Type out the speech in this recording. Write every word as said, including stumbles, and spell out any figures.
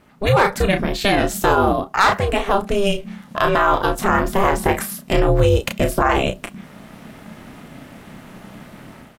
we work two different shifts, so I think a healthy amount of times to have sex in a week is like